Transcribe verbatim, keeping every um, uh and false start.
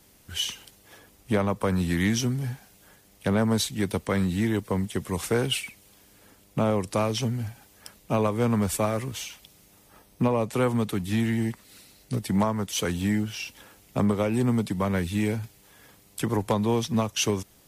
για να πανηγυρίζουμε, για να είμαστε και τα πανηγύρια, είπαμε και προχθές, να εορτάζουμε, να λαβαίνουμε θάρρος, να λατρεύουμε τον Κύριο, να τιμάμε τους Αγίους, να μεγαλύνουμε την Παναγία και προπαντός να